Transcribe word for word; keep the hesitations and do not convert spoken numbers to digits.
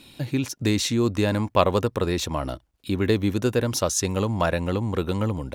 Hills ദേശീയോദ്യാനം പർവതപ്രദേശമാണ്, ഇവിടെ വിവിധതരം സസ്യങ്ങളും മരങ്ങളും മൃഗങ്ങളുമുണ്ട്.